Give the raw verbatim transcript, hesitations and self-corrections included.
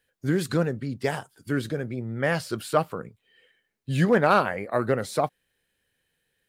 there's going to be death. There's going to be massive suffering. You and I are going to suffer